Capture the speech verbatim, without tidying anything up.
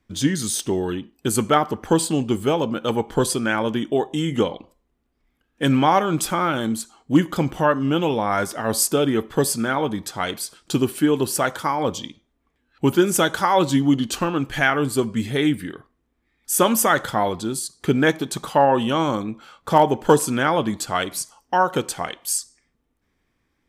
The Jesus story is about the personal development of a personality or ego. In modern times, we've compartmentalized our study of personality types to the field of psychology. Within psychology, we determine patterns of behavior. Some psychologists, connected to Carl Jung, call the personality types archetypes.